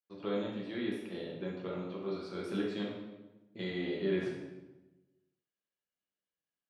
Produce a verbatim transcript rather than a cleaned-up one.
otro beneficio y es que dentro de nuestro proceso de selección eh, eres